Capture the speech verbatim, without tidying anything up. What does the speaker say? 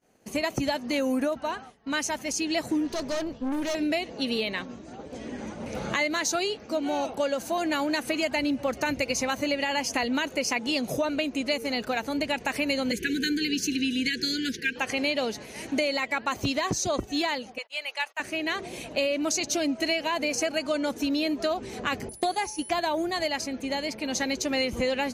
Tercera ciudad de Europa más accesible junto con Nuremberg y Viena. Además, hoy, como colofón a una feria tan importante que se va a celebrar hasta el martes aquí en Juan veintitrés, en el corazón de Cartagena, y donde estamos dándole visibilidad a todos los cartageneros de la capacidad social que tiene Cartagena, eh, hemos hecho entrega de ese reconocimiento a todas y cada una de las entidades que nos han hecho merecedoras